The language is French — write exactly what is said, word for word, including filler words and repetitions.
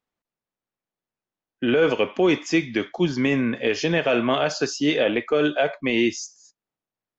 L'œuvre poétique de Kouzmine est généralement associée à l'école acméiste.